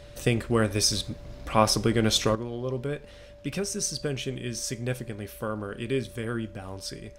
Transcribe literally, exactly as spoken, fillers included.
think where this is possibly going to struggle a little bit. Because this suspension is significantly firmer, it is very bouncy.